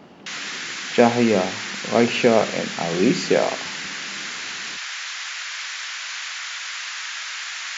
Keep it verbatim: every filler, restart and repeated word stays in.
Cahaya, Raisya and Arissa.